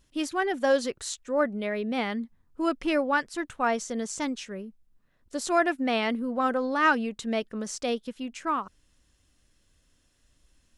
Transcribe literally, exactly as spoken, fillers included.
He's one of those extraordinary men who appear once or twice in a century, the sort of man who won't allow you to make a mistake if you try.